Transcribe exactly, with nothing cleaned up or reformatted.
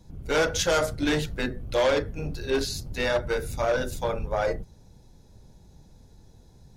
Wirtschaftlich bedeutend ist der Befall von Weiden.